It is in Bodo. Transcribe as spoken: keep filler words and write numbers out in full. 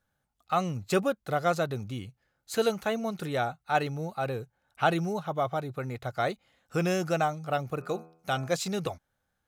आं जोबोद रागा जादों दि सोलोंथाय मन्थ्रिया आरिमु आरो हारिमु हाबाफारिफोरनि थाखाय होनो गोनां रांफोरखौ दानगासिनो दं।